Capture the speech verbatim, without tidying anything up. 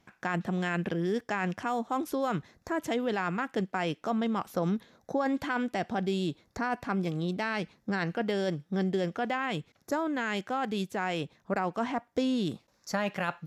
การทำงานหรือการเข้าห้องส้วมถ้าใช้เวลามากเกินไปก็ไม่เหมาะสมควรทำแต่พอดีถ้าทำอย่างนี้ได้งานก็เดินเงินเดือนก็ได้เจ้านายก็ดีใจเราก็แฮปปี้ใช่ครับ